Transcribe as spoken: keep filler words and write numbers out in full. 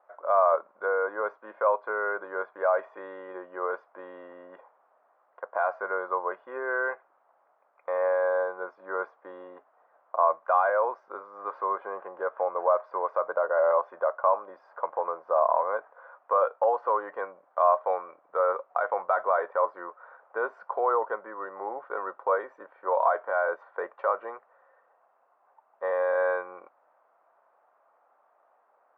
uh, the U S B filter, the U S B I C, the U S B capacitor is over here, and there's U S B uh, dials. This is the solution you can get from the web store cyberdark I R C dot com. These components are on it, but also you can uh, from the iPhone backlight, it tells you this coil can be removed and replaced if your iPad is fake charging. And